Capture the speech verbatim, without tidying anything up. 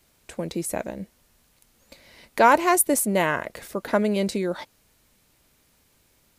twenty-seven. God has this knack for coming into your